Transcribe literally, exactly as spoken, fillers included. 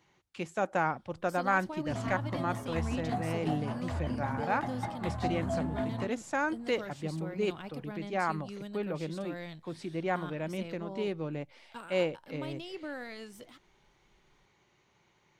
che è stata portata avanti da Scatto Matto S R L di Ferrara, un'esperienza molto interessante. Abbiamo detto, ripetiamo, che quello che noi consideriamo veramente notevole è eh,